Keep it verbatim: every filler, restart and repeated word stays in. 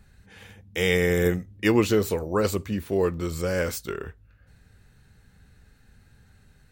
And it was just a recipe for a disaster.